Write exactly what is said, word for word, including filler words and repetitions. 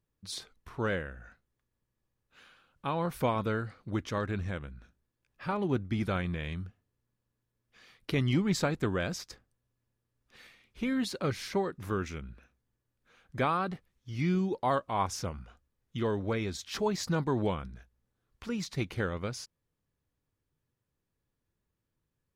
Prayer. Our Father, which art in heaven, hallowed be thy name. Can you recite the rest? Here's a short version. God, you are awesome. Your way is choice number one. Please take care of us.